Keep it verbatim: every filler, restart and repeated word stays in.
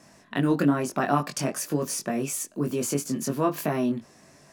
and organised by Architects Fourth Space with the assistance of Rob Fain.